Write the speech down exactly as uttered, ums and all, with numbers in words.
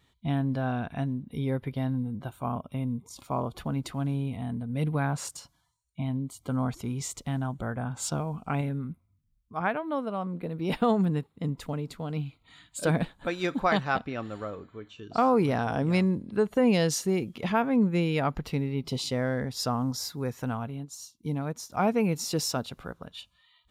and uh, and Europe again in the fall in fall of twenty twenty, and the Midwest and the Northeast and Alberta. So I am. I don't know that I'm going to be at home in the, in twenty twenty. Start. But you're quite happy on the road, which is... Oh, yeah. I yeah. mean, the thing is, the having the opportunity to share songs with an audience, you know, it's. I think it's just such a privilege.